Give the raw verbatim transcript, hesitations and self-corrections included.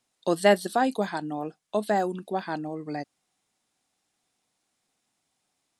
O ddeddfau gwahanol o fewn gwahanol wledydd.